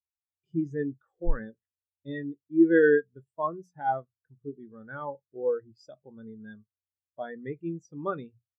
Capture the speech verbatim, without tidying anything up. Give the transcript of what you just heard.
he's in Corinth, and either the funds have completely run out or he's supplementing them by making some money